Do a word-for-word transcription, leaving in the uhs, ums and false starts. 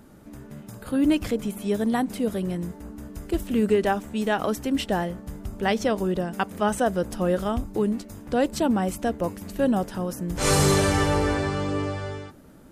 Grüne kritisieren Land Thüringen. Geflügel darf wieder aus dem Stall. Bleicheröder, Abwasser wird teurer und Deutscher Meister boxt für Nordhausen.